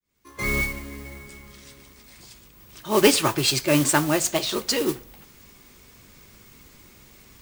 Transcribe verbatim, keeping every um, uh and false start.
Oh, this rubbish is going somewhere special too.